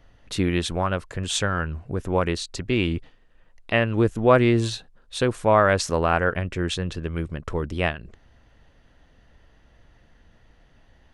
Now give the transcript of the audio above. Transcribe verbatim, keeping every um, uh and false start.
Attitude is one of concern with what is to be, and with what is, so far as the latter enters into the movement toward the end.